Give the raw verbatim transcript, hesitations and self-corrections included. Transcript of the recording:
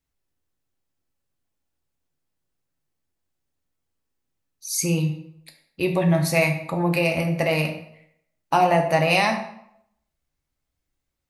Sí, y pues no sé, como que entre a la tarea,